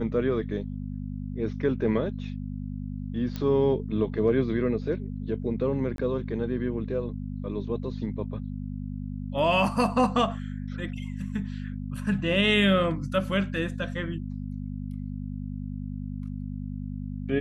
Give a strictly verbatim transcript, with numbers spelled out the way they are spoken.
comentario de que es que el Temach hizo lo que varios debieron hacer y apuntar a un mercado al que nadie había volteado, a los vatos sin papá. ¡Oh! Damn, está fuerte, está heavy.